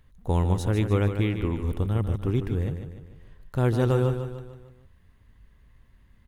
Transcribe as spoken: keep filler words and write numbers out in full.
কৰ্মচাৰীগৰাকীৰ দুৰ্ঘটনাৰ বাতৰিটোৱে কাৰ্যালয়ত